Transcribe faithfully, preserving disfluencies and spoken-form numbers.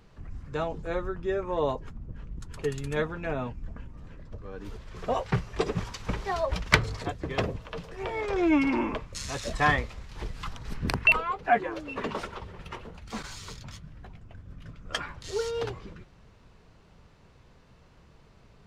Don't ever give up, because you never know. Buddy. Oh! No. That's good. Mm. That's a tank. Dad. I got it. Wait.